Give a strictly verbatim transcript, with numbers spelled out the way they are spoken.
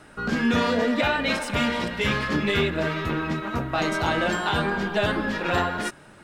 Nun ja nichts wichtig neben, weil's allen anderen Rat.